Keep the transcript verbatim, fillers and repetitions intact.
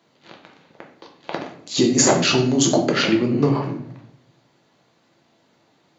Я не слышал музыку, пошли вы нахуй.